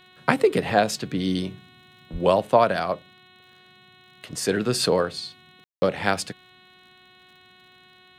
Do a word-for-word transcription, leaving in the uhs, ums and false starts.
I think it has to be well thought out, consider the source, but it has to